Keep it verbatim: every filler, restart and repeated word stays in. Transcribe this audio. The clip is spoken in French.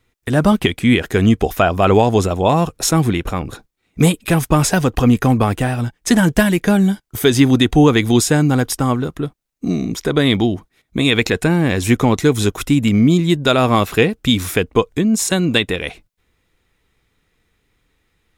La Banque Q est reconnue pour faire valoir vos avoirs sans vous les prendre. Mais quand vous pensez à votre premier compte bancaire, tu sais, dans le temps à l'école, là, vous faisiez vos dépôts avec vos scènes dans la petite enveloppe. Là. Hum, c'était bien beau. Mais avec le temps, ce vieux compte-là vous a coûté des milliers de dollars en frais, puis vous ne faites pas une scène d'intérêt.